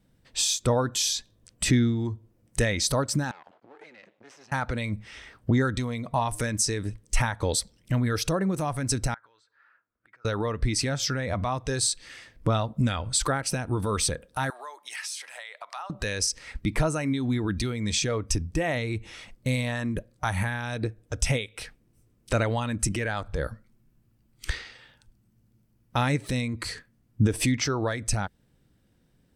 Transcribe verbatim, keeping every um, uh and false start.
starts today. Starts now. We're in it. This is happening. We are doing offensive tackles. And we are starting with offensive tackles because I wrote a piece yesterday about this. Well, no, scratch that, reverse it. I wrote yesterday about this because I knew we were doing the show today and I had a take that I wanted to get out there. I think the future right tackle